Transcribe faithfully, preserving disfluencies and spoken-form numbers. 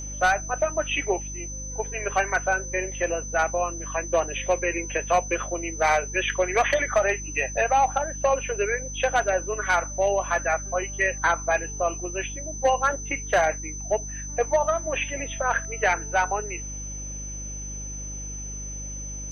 بعد مثلا ما چی گفتیم؟ گفتیم میخوایم مثلا بریم کلاس زبان، میخوایم دانشگاه بریم، کتاب بخونیم، ورزش کنیم و خیلی کارهای دیگه. و آخر سال شده ببینید چقدر از اون حرفا و هدفهایی که اول سال گذاشتیم و واقعا تیک کردیم. خب واقعا مشکل هیچ وقت میگم زمان نیست.